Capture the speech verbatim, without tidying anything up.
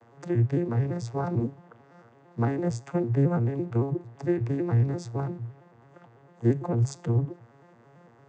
three b minus one minus twenty-one into three b minus one equals to